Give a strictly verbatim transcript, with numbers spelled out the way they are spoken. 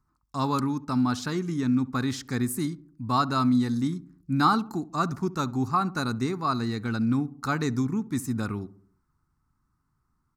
ಅವರು ತಮ್ಮ ಶೈಲಿಯನ್ನು ಪರಿಷ್ಕರಿಸಿ ಬಾದಾಮಿಯಲ್ಲಿ ನಾಲ್ಕು ಅದ್ಭುತ ಗುಹಾಂತರ ದೇವಾಲಯಗಳನ್ನು ಕಡೆದು ರೂಪಿಸಿದರು.